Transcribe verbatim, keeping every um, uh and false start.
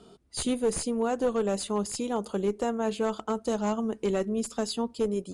Suivent six mois de relations hostiles entre l'état-major interarmes et l'administration Kennedy.